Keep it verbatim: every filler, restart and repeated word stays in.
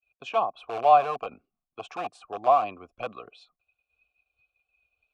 The shops were wide open. The streets were lined with peddlers.